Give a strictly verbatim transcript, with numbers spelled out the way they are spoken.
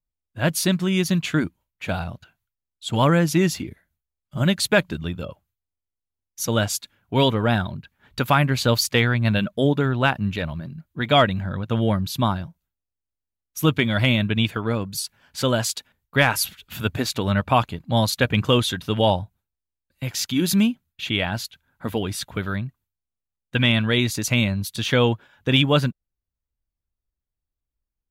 That simply isn't true, child. Suarez is here. Unexpectedly, though. Celeste whirled around to find herself staring at an older Latin gentleman regarding her with a warm smile. Slipping her hand beneath her robes, Celeste grasped for the pistol in her pocket while stepping closer to the wall. "Excuse me?" she asked, her voice quivering. The man raised his hands to show that he wasn't